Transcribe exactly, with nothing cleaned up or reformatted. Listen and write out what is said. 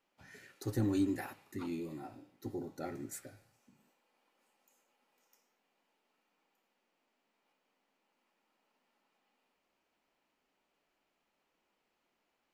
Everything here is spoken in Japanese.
とてもいいんだっていうようなところってあるんですか？